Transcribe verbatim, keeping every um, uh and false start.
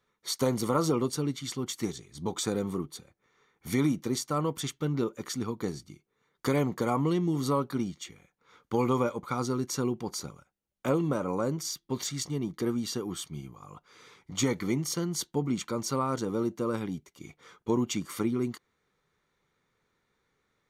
Stenz vrazil do cely číslo čtyři s boxerem v ruce. Vilí Tristano přišpendlil Exleyho ke zdi. Krem Kramli mu vzal klíče. Poldové obcházeli celu po cele. Elmer Lenz, potřísněný krví, se usmíval. Jack Vincenz poblíž kanceláře velitele hlídky. Poručík Freeling